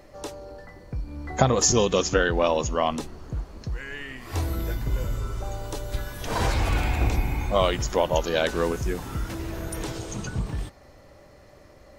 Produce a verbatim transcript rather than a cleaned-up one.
Kind of what Scylla does very well is run. Oh, you just brought all the aggro with you.